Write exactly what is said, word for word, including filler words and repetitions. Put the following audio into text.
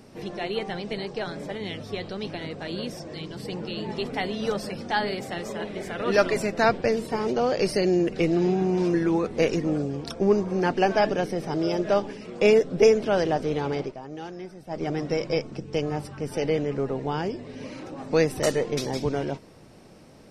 Significaría también tener que avanzar en energía atómica en el país, eh, no sé en qué, en qué estadio se está de desarrollo. Lo que se está pensando es en, en, un, en una planta de procesamiento dentro de Latinoamérica, no necesariamente que tengas que ser en el Uruguay, puede ser en alguno de los